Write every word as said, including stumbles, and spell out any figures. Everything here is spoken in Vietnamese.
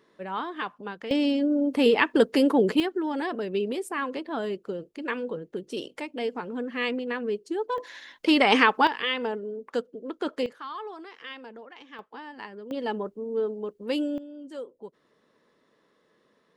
Hồi đó học mà cái thi áp lực kinh khủng khiếp luôn á, bởi vì biết sao cái thời của cái năm của tụi chị cách đây khoảng hơn hai mươi năm về trước á, thi đại học á, ai mà cực nó cực kỳ khó luôn á, ai mà đỗ đại học á là giống như là một một vinh dự của